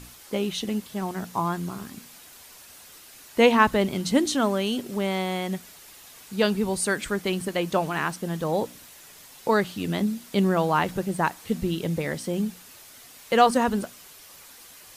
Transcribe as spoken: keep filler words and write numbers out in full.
they should encounter online. They happen intentionally when young people search for things that they don't want to ask an adult or a human in real life, because that could be embarrassing. It also happens